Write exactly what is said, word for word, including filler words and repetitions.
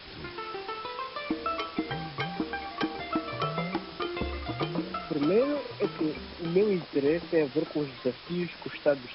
Primeiro é que o meu interesse tem a ver com os desafios que o Estado